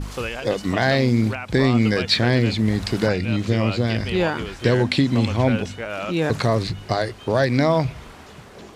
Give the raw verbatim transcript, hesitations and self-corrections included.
So they had the main thing that changed me today, you feel what I'm saying? Yeah. That will keep me humble. Yeah. Because like right now,